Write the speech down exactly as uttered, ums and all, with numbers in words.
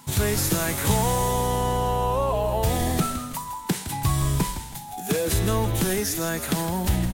Place like home. There's no place like home.